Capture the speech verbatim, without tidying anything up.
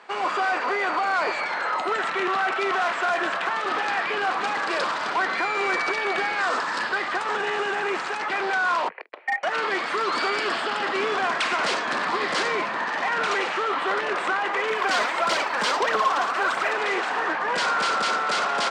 All sides be advised. Whiskey Mike evac site is combat ineffective. We're totally pinned down. They're coming in at any second now. Enemy troops are inside the evac site. Repeat, enemy troops are inside the evac site. We lost the cities. No!